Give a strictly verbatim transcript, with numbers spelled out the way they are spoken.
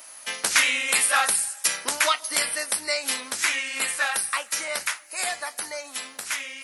Jesus. What is his name? Jesus. I can't hear that name.